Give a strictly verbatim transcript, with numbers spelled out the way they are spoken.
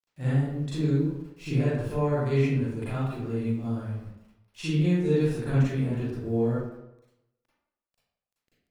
And, two, she had the far vision of the calculating mind. She knew that if the country ended the war,